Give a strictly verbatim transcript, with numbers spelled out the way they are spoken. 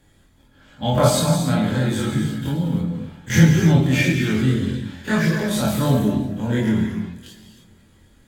En passant, malgré les œufs qui tombent, je ne peux m'empêcher de rire, car je pense à Flambeau dans les grues.